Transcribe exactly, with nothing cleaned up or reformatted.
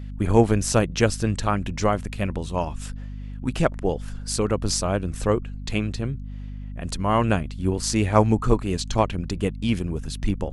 We hove in sight just in time to drive the cannibals off. We kept Wolf, sewed up his side and throat, tamed him, and tomorrow night you will see how Mukoki has taught him to get even with his people.